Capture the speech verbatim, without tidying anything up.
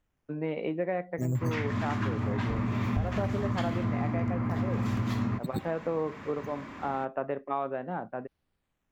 মানে এই জায়গায় একটা কিন্তু চাপ হয়ে যায় যে তারা তো আসলে সারাদিন একা একাই থাকে, বাসায় তো ওরকম আহ তাদের পাওয়া যায় না, তাদের